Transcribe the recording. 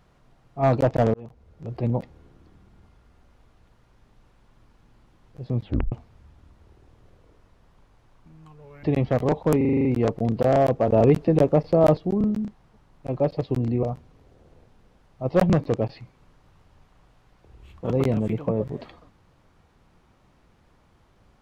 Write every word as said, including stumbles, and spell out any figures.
Ah, acá está, lo veo. Lo tengo. Es un super. No lo veo. Tiene infrarrojo y, y apunta para... ¿Viste la casa azul? La casa azul, diva. Atrás nuestro casi. Por ahí anda el hijo de puta.